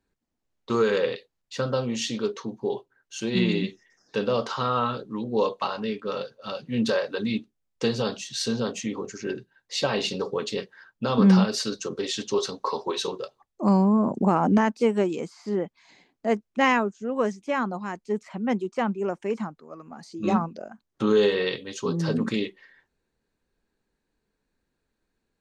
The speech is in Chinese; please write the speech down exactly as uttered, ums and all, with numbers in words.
对，相当于是一个突破。所嗯以等到他如果把那个呃运载能力登上去升上去以后，就是下一型的火箭，那么嗯。它是准备是做成可回收的。哦，哇，那这个也是，那那要如果是这样的话，这成本就降低了非常多了嘛，是一嗯，样的。对，没错，它就嗯。可以